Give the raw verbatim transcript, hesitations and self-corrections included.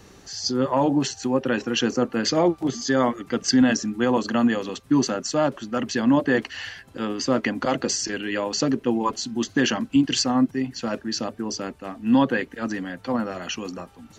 augusts, otrais, trešais, ceturtais augusts, jā, kad svinēsim lielos grandiozos pilsētas svētkus, darbs jau notiek, svētkiem karkas ir jau sagatavots, būs tiešām interesanti svētki visā pilsētā. Noteikti atzīmējiet kalendārā šos datumus.